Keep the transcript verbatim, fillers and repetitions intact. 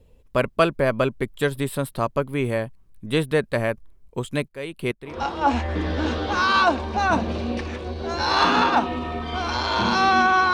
purple pebble pictures ਦੀ ਸੰਸਥਾਪਕ ਵੀ ਹੈ, ਜਿਸ ਦੇ ਤਹਿਤ ਉਸਨੇ ਕਈ ਖੇਤਰੀ